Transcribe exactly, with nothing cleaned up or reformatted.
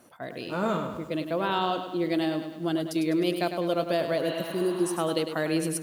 party. Oh. You're going to go out, you're going to want to do your makeup a little bit, right? Like the theme of these holiday parties is